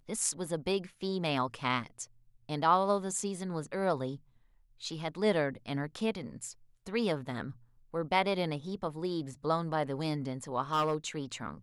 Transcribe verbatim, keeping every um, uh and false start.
This was a big female cat, and although the season was early, she had littered, and her kittens, three of them, were bedded in a heap of leaves blown by the wind into a hollow tree trunk.